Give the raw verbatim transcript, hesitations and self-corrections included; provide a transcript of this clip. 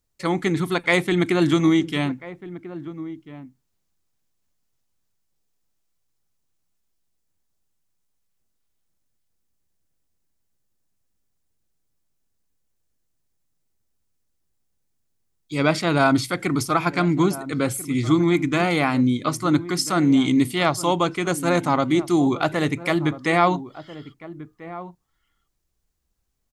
ممكن نشوف لك اي فيلم كده لجون ويك يعني. يا باشا ده مش فاكر بصراحة كام جزء، بس جون ويك ده يعني أصلا القصة إن إن في عصابة كده سرقت عربيته وقتلت الكلب بتاعه.